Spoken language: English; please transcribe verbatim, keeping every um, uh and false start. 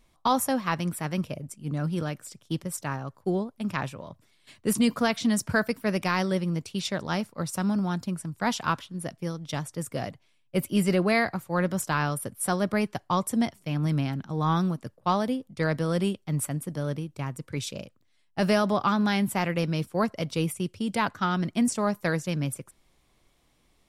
Also, having seven kids, you know he likes to keep his style cool and casual. This new collection is perfect for the guy living the t-shirt life or someone wanting some fresh options that feel just as good. It's easy to wear, affordable styles that celebrate the ultimate family man, along with the quality, durability, and sensibility dads appreciate. Available online Saturday, May fourth at j c p dot com and in-store Thursday, May sixteenth.